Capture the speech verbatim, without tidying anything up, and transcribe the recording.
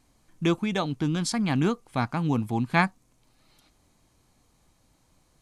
được huy động từ ngân sách nhà nước và các nguồn vốn khác.